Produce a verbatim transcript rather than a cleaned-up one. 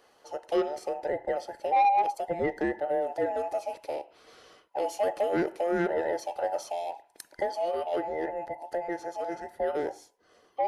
Septiembre siempre cosas que hasta como que eventualmente si es que sé que hay que ir a esa casa, entonces hay mover un poquito mis sensores y fueres.